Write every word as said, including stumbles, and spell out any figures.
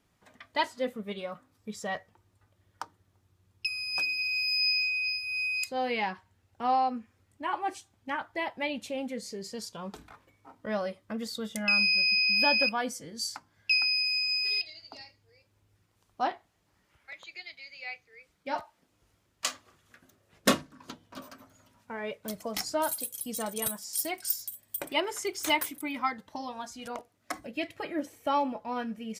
That's a different video. Reset. So yeah, um, not much, not that many changes to the system, really. I'm just switching around the, the devices. Gonna do the i three. What? Aren't you gonna do the i three? Yep. Alright, let me close this up, take the keys out of the M S six. The M S six is actually pretty hard to pull unless you don't, like, you have to put your thumb on the